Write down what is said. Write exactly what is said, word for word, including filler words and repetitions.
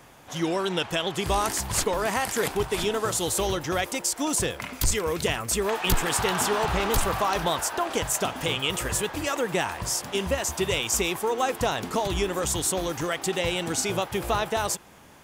You're in the penalty box? Score a hat trick with the Universal Solar Direct exclusive. Zero down, zero interest, and zero payments for five months. Don't get stuck paying interest with the other guys. Invest today, save for a lifetime. Call Universal Solar Direct today and receive up to five thousand dollars.